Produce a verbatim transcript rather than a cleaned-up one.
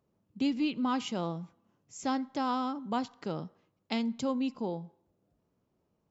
David Marshall Santha Bhaskar and Tommy Koh